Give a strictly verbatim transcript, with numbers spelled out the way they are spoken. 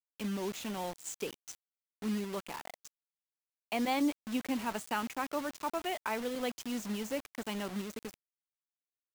emotional state when you look at it. And then you can have a soundtrack over top of it. I really like to use music because I know music is